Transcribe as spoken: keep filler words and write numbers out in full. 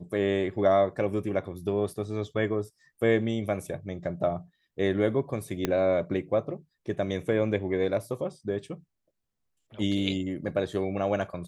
Fue, jugaba Call of Duty Black Ops dos, todos esos juegos. Fue mi infancia, me encantaba. Eh, luego conseguí la Play cuatro, que también fue donde jugué The Last of Us, de hecho, Ok. y me pareció una buena consola.